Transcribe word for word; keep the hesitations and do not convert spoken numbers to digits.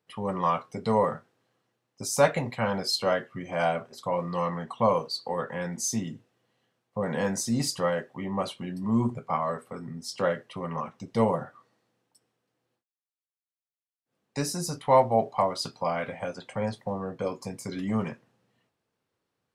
to unlock the door. The second kind of strike we have is called normally close, or N C. For an N C strike, we must remove the power from the strike to unlock the door. This is a twelve volt power supply that has a transformer built into the unit.